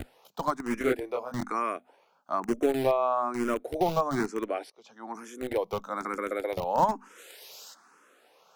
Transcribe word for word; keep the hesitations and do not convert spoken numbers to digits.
여러 가지 유지가 된다고 하니까 아, 목 건강이나 코 건강을 위해서도 마스크 착용을 하시는 게 어떨까라는